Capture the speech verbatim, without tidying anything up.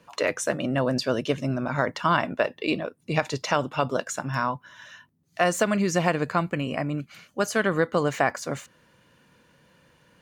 optics. I mean, no one's really giving them a hard time, but, you know, you have to tell the public somehow. As someone who's the head of a company, I mean, what sort of ripple effects or